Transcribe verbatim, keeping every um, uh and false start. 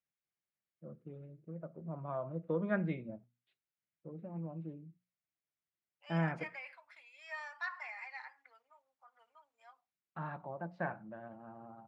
Rồi thì thế là cũng hòm hòm đấy. Tối mình ăn gì nhỉ? Tối sẽ ăn món gì? Ê, À, trên đấy không khí, ơ, mát mẻ hay là ăn nướng nung có nướng nung gì không? À, có đặc sản là